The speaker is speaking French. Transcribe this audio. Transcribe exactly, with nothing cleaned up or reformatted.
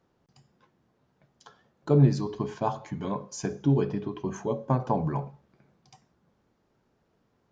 Comme les autres phares cubains, cette tour était autrefois peinte en blanc.